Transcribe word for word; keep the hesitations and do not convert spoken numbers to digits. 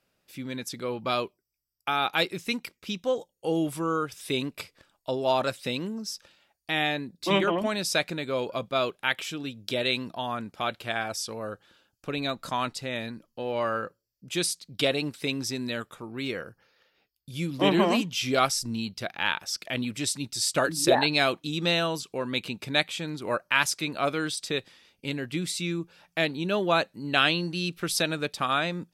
a few minutes ago about, uh, I think people overthink a lot of things. And to mm-hmm. your point a second ago about actually getting on podcasts or putting out content or just getting things in their career, you literally mm-hmm. just need to ask, and you just need to start sending yeah. out emails or making connections or asking others to introduce you. And you know what? ninety percent of the time,